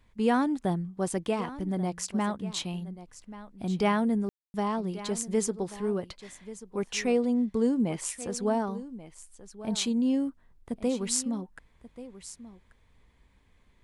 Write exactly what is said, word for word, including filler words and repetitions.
Beyond them was a gap in the next mountain chain, and down in the valley, just visible through it, were trailing blue mists as well, and she knew that they were smoke.